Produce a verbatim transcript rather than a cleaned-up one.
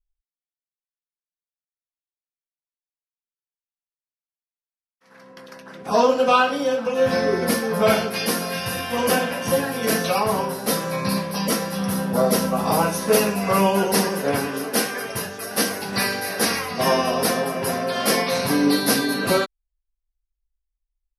Hold the body of blue, but won't let me sing you a song. Well, my heart's been broken.